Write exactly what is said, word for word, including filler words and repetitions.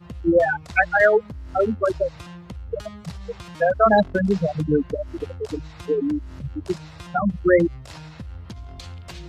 Yeah, I, I always, I always like that. Don't ask strangers how to do exactly what they do. It sounds great.